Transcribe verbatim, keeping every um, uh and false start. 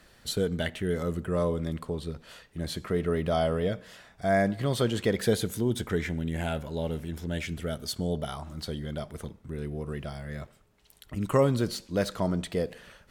certain bacteria overgrow and then cause a you know secretory diarrhea. And you can also just get excessive fluid secretion when you have a lot of inflammation throughout the small bowel, and so you end up with a really watery diarrhea. In Crohn's, it's less common to get